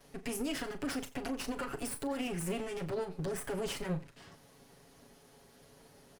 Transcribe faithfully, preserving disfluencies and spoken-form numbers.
Пізніше напишуть в підручниках історії, звільнення було блискавичним.